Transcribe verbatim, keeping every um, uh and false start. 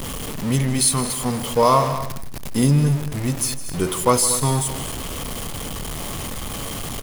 mille huit cent trente-trois, in huit de trois cents.